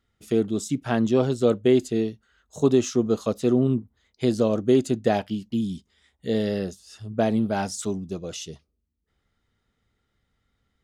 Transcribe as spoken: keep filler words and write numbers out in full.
فردوسی پنجاه هزار بیت خودش رو به خاطر اون هزار بیت دقیقی بر این وضع سروده باشه.